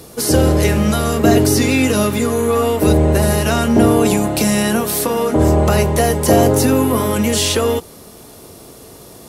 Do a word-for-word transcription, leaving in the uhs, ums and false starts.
In the backseat of your Rover that I know you can't afford, bite that tattoo on your shoulder.